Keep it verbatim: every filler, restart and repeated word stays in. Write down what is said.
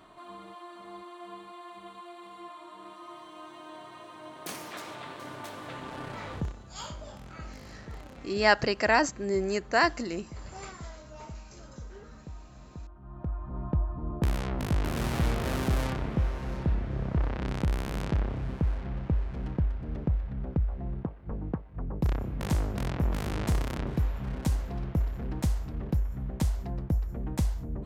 Я прекрасна, не так ли?